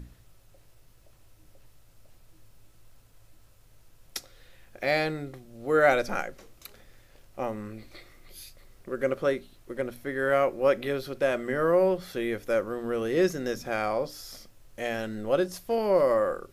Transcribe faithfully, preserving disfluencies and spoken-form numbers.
And we're out of time. Um, we're gonna play. We're gonna figure out what gives with that mural. See if that room really is in this house and what it's for.